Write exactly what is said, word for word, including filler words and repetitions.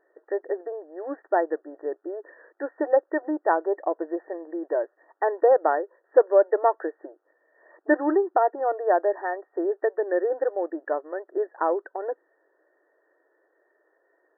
It is being used by the B J P to selectively target opposition leaders and thereby subvert democracy. The ruling party, on the other hand, says that the Narendra Modi government is out on a